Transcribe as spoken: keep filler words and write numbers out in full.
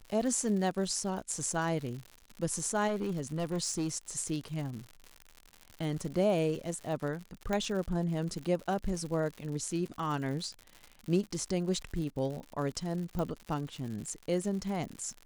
Edison never sought society, but society has never ceased to seek him. And today, as ever, the pressure upon him to give up his work and receive honors, meet distinguished people, or attend public functions is intense.